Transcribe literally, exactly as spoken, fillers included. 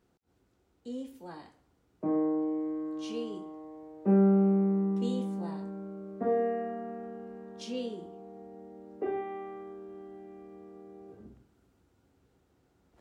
E flat, G, B flat, G,